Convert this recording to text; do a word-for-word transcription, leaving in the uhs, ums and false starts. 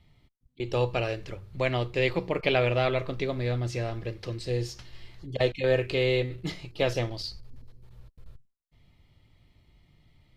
Y todo para adentro. Bueno, te dejo porque la verdad hablar contigo me dio demasiada hambre, entonces ya hay que ver qué, qué hacemos.